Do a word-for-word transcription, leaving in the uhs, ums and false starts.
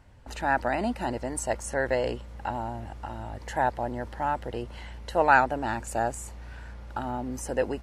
trap or any kind of insect survey uh, uh, trap on your property to allow them access um, so that we